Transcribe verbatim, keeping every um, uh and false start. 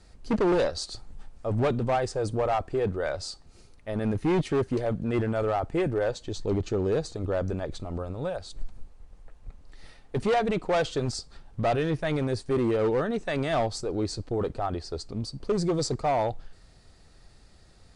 keep a list of what device has what I P address. And in the future, if you have, need another I P address, just look at your list and grab the next number in the list. If you have any questions about anything in this video or anything else that we support at Conde Systems, please give us a call.